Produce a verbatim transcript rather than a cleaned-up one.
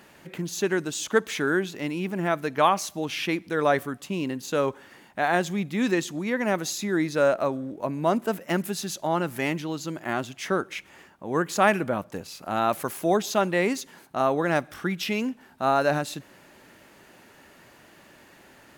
consider the Scriptures and even have the gospel shape their life routine. And so as we do this, we are going to have a series, a, a, a month of emphasis on evangelism as a church. We're excited about this. Uh, for four Sundays, uh, we're going to have preaching uh, that has to